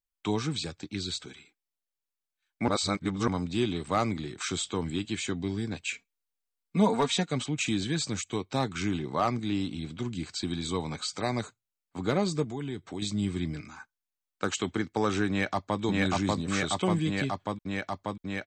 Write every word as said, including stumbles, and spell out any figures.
тоже взято из истории. На самом деле в Англии в шестом веке все было иначе. Но во всяком случае известно, что так жили в Англии и в других цивилизованных странах в гораздо более поздние времена. Так что предположение о подобной жизни в шестом веке